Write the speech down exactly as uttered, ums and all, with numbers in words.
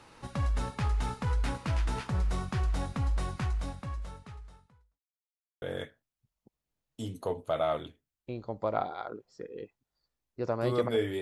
Eh, incomparable. Incomparable, sí. Yo también ¿Tú hay que dónde vivías?